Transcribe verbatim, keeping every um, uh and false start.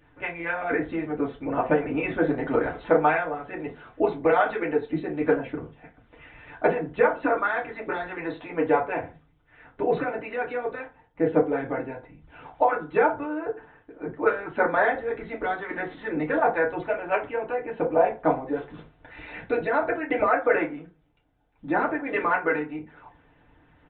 यार इस चीज में तो मुनाफा ही नहीं है, इसमें से निकलो यार, सरमाया वहां से उस ब्रांच ऑफ इंडस्ट्री से निकलना शुरू हो जाएगा। अच्छा, जब सरमाया किसी ब्रांच ऑफ इंडस्ट्री में जाता है तो उसका नतीजा क्या होता है कि सप्लाई बढ़ जाती है, और जब सरमाया जो है किसी ब्रांच ऑफ इंडस्ट्री से निकल आता है तो उसका रिजल्ट क्या होता है कि सप्लाई कम हो जाती है। तो जहां पे भी डिमांड बढ़ेगी, जहां पे भी डिमांड बढ़ेगी